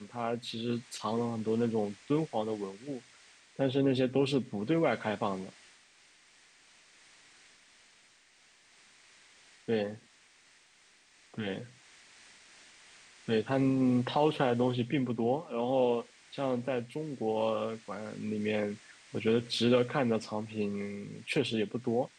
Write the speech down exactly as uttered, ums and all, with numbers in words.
它其实藏了很多那种敦煌的文物，但是那些都是不对外开放的。对对对，它掏出来的东西并不多。然后像在中国馆里面，我觉得值得看的藏品确实也不多。